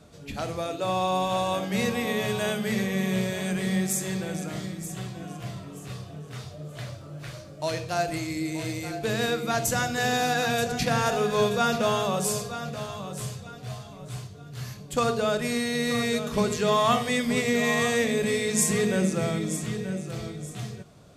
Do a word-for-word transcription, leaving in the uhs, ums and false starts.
کربلا میری نمیری سینه زن آی غریب وطنت کرب و بلاست تو داری کجا میمیری سینه زن